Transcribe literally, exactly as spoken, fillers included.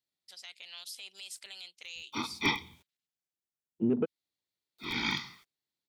o sea, que no se mezclen entre ellos.